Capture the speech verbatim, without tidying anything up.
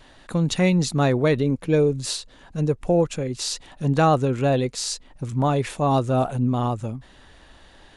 contains my wedding clothes and the portraits and other relics of my father and mother.